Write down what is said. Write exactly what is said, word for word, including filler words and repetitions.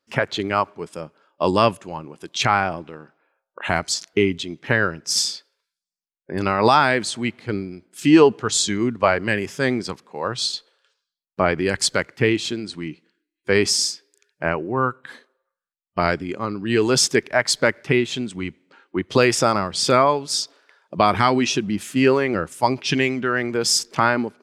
catching up with a, a loved one, with a child, or perhaps aging parents. In our lives, we can feel pursued by many things, of course, by the expectations we face at work, by the unrealistic expectations we, we place on ourselves about how we should be feeling or functioning during this time of,